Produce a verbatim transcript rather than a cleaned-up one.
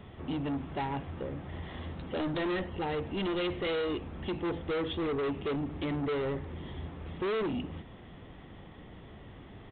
even faster. And then it's like, you know, they say people spiritually awaken in their forties.